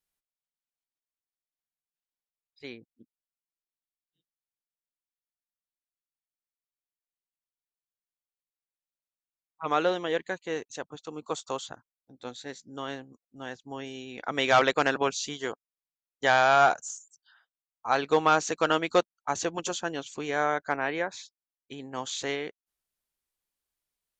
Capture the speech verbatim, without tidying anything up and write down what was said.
Sí, lo malo de Mallorca es que se ha puesto muy costosa, entonces no es, no es muy amigable con el bolsillo. Ya s- algo más económico, hace muchos años fui a Canarias y no sé